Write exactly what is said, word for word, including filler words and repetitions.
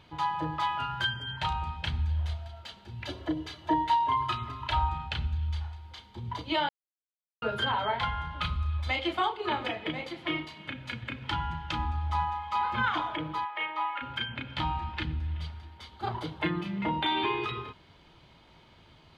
Yeah, it's hot, right? Make it funky now, baby. Make it funky. Come on. Come on.